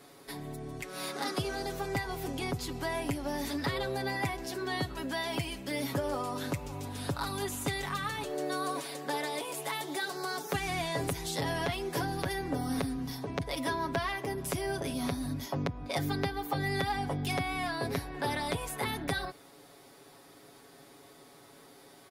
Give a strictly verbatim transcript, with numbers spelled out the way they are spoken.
And even if I never forget you, baby, tonight I'm gonna let your memory, baby, go. Always said I know, but at least I got my friends. Share a raincoat in the wind, they got my back until the end. If I never fall in love again, but at least I got